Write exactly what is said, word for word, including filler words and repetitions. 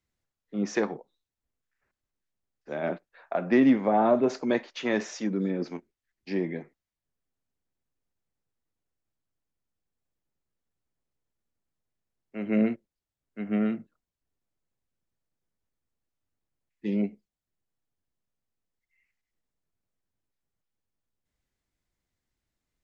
e encerrou. Certo? A derivadas, como é que tinha sido mesmo? Diga. Uhum, uhum, sim.